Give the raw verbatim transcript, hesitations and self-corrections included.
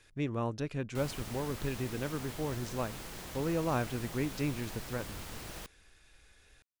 Meanwhile, Dick had dressed with more rapidity than ever before in his life, fully alive to the great dangers that threatened.